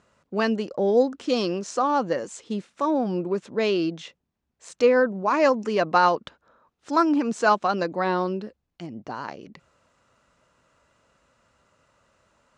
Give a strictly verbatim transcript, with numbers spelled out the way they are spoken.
When the old king saw this he foamed with rage, stared wildly about, flung himself on the ground, and died.